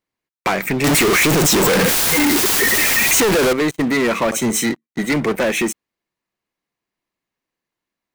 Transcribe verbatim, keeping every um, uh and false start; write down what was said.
百分之九十的机会。现在的微信订阅号信息已经不再是